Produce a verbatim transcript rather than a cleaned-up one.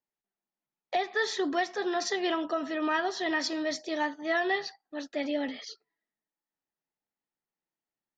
Estos supuestos no se vieron confirmados en las investigaciones posteriores.